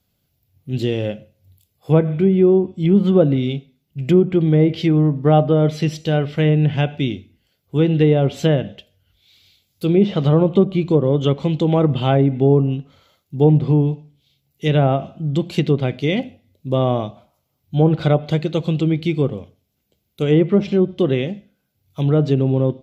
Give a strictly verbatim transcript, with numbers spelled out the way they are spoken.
যে what do you usually do to make your brother, sister, friend happy when they are sad? তুমি সাধারণত কি করো যখন তোমার ভাই, বোন, বন্ধু এরা দুঃখিত থাকে বা মন খারাপ থাকে, তখন তুমি কি করো? তো এই প্রশ্নের উত্তরে আমরা যে নমুনা